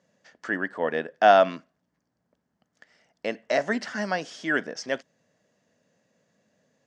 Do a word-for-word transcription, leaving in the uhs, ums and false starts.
pre-recorded. Um, and every time I hear this, now